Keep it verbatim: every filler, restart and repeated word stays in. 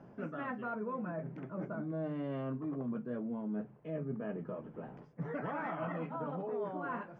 Smash Bobby Womack. Oh, sorry. Man, we went with that woman. Everybody called the claps. Wow. I mean, the whole claps.